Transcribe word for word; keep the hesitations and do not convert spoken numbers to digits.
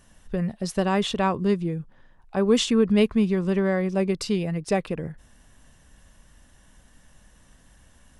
as that I should outlive you, I wish you would make me your literary legatee and executor.